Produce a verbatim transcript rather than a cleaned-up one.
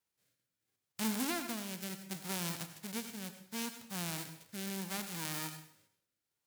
And we are going against the grain of traditional pre-planned training regimens